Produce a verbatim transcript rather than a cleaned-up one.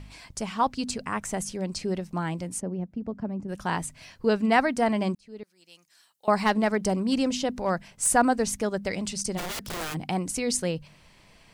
to help you to access your intuitive mind. And so we have people coming to the class who have never done an intuitive reading or have never done mediumship or some other skill that they're interested in working on. And seriously,